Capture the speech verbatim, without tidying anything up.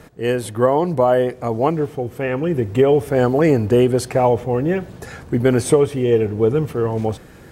is grown by a wonderful family, the Gill family in Davis, California. We've been associated with them for almost